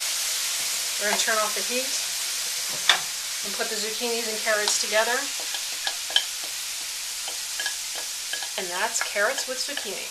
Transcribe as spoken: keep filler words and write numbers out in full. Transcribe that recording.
We're going to turn off the heat and put the zucchinis and carrots together. And that's carrots with zucchini.